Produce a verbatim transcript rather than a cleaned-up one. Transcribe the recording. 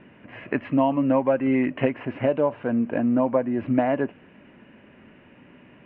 it's normal. Nobody takes his head off, and, and nobody is mad at